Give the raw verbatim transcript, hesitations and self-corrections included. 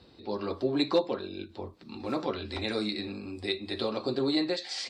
por lo público, por el, por, bueno, por el dinero de, de todos los contribuyentes,